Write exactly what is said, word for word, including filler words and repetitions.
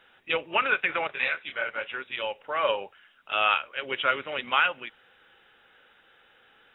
You know, one of the things I wanted to ask you about about Jersey All Pro, uh, which I was only mildly